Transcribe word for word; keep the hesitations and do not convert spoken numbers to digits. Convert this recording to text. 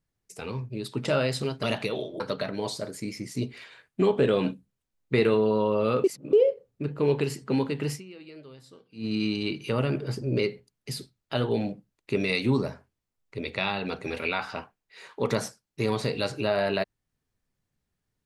¿no? Yo escuchaba eso, una era que, uh, a tocar Mozart, sí, sí, sí. No, pero, pero, sí, como, crecí- como que crecí oyendo eso y, y ahora me, es algo que me ayuda, que me calma, que me relaja. Otras, digamos, eh, las, la, la